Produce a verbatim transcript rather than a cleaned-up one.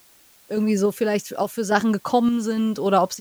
irgendwie so vielleicht auch für Sachen gekommen sind oder ob sie